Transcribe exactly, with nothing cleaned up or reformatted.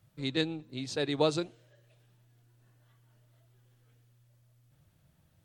He didn't. He said he wasn't.